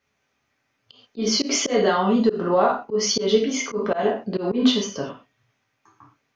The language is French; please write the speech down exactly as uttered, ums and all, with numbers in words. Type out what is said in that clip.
Il succède à Henri de Blois au siège épiscopal de Winchester.